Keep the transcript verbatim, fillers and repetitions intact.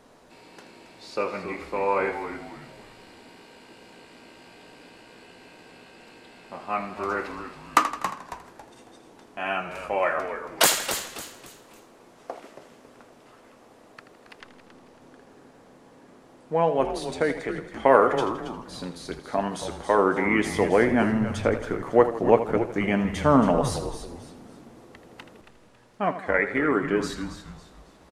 seventy-five, a hundred, and fire. Well, let's take it apart, since it comes apart easily, and take a quick look at the internals. Okay, here it is.